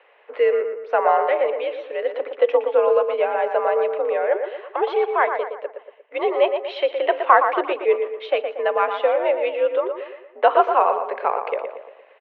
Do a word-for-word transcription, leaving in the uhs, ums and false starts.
zamanda hani bir süredir tabii ki de çok zor olabiliyor, her zaman yapamıyorum ama şeyi fark ettim, güne net bir şekilde farklı bir gün şeklinde başlıyorum ve vücudum daha sağlıklı kalkıyor.